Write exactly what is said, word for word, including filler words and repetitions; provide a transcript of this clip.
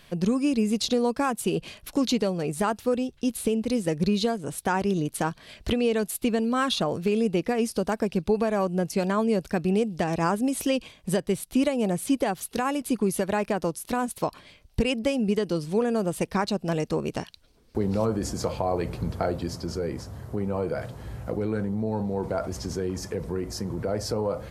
други ризични локации, вклучително и затвори и центри за грижа за стари лица. Премиерот Стивен Маршал вели дека исто така ќе побара од националниот кабинет да размисли за тестирање на сите австралици кои се враќаат од странство, пред да им биде дозволено да се качат на летовите. We know this is a highly contagious disease. We know that. Uh, we're learning more and more about this disease every single day. So a,